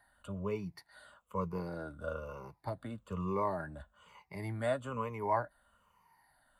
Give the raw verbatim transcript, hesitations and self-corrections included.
to wait for the, the puppy to learn. And imagine when you are